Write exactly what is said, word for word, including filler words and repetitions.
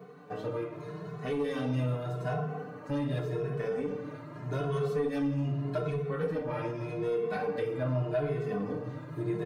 સફાઈ થઈ જાય અન્ય વ્યવસ્થા થઈ જશે. ત્યાંથી દર વર્ષે જેમ તકલીફ પડે છે પાણીની ને ટેન્કર મંગાવીએ છીએ અમે એ રીતે